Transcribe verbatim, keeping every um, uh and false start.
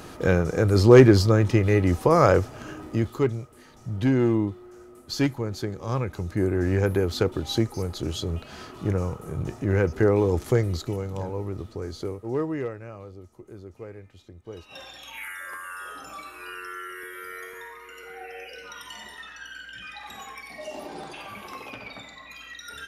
And, and as late as nineteen eighty-five, you couldn't do sequencing on a computer. You had to have separate sequencers, and you know, and you had parallel things going all over the place. So where we are now is a, is a quite interesting place.